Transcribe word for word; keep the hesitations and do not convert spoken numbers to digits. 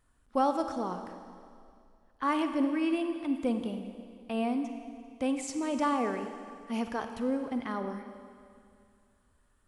Twelve o'clock. I have been reading and thinking, and, thanks to my diary, I have got through an hour.